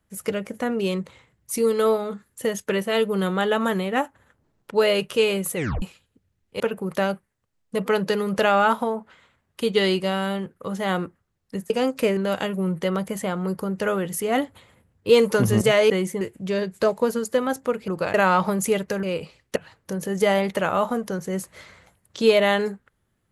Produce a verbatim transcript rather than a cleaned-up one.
Pues creo que también si uno se expresa de alguna mala manera, puede que se repercuta de pronto en un trabajo, que yo digan, o sea, les digan que es no- algún tema que sea muy controversial y entonces Ujú. ya dicen, yo toco esos temas porque lugar trabajo en cierto le entonces ya del trabajo, entonces quieran